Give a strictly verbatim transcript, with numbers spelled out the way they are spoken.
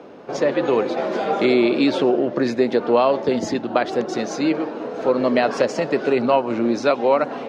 servidores. E isso o presidente atual tem sido bastante sensível. Foram nomeados sessenta e três novos juízes agora